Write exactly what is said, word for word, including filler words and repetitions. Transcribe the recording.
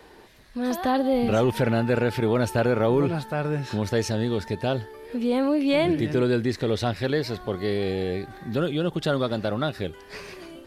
Buenas tardes. Raúl Fernández Refri, buenas tardes, Raúl. Buenas tardes. ¿Cómo estáis, amigos? ¿Qué tal? Bien, muy bien. El título del disco Los Ángeles es porque... Yo no, yo no he escuchado nunca cantar un ángel.